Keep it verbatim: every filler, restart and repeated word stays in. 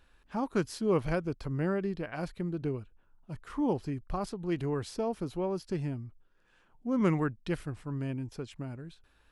How could Sue have had the temerity to ask him to do it? A cruelty possibly to herself as well as to him. Women were different from men in such matters.